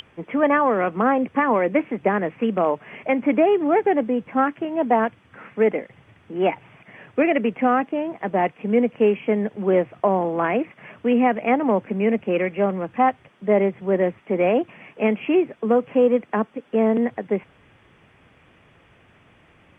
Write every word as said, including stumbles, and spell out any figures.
To an hour of Mind Power, this is Donna Sebo, and today we're going to be talking about critters. Yes, we're going to be talking about communication with all life. We have animal communicator Joan Raquette that is with us today, and she's located up in the